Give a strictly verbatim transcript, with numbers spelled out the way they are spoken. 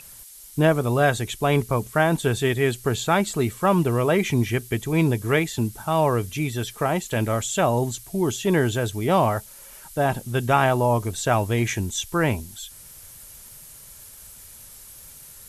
Nevertheless, explained Pope Francis, it is precisely from the relationship between the grace and power of Jesus Christ and ourselves, poor sinners as we are, that the dialogue of salvation springs.